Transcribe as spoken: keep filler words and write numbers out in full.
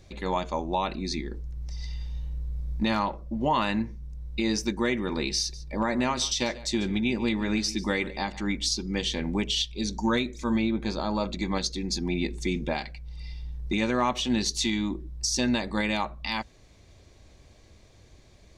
make your life a lot easier. Now, one is the grade release. And right now it's checked to immediately release the grade after each submission, which is great for me because I love to give my students immediate feedback. The other option is to send that grade out after